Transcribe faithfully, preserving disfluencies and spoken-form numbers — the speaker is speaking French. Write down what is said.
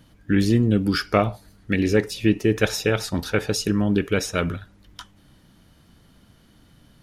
L'usine ne bouge pas, mais les activités tertiaires sont très facilement déplaçables.